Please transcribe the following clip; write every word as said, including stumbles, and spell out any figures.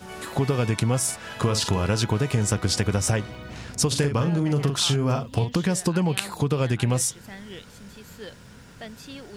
聞くことができます。詳しくはラジコで検索してください。そして番組の特集はポッドキャストでも聞くことができます。